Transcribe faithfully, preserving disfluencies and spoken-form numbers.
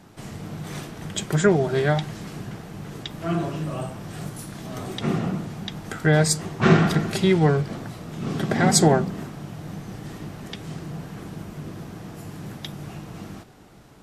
这不是我的呀。Press the keyword, the password.